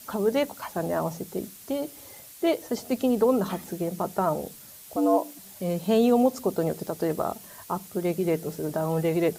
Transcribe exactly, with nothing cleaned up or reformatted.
株で重ね合わせていって、で最終的にどんな発言パターンをこの、えー、変異を持つことによって、例えばアップレギュレートする、ダウンレギュレー